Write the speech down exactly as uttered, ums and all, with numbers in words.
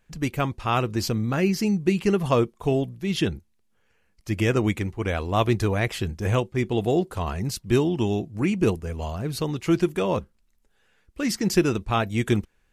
to become part of this amazing beacon of hope called Vision. Together we can put our love into action to help people of all kinds build or rebuild their lives on the truth of God. Please consider the part you can